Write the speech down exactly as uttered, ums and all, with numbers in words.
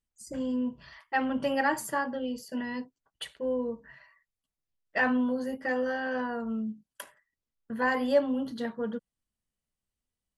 Sim, é muito engraçado isso, né? Tipo, a música ela varia muito de acordo.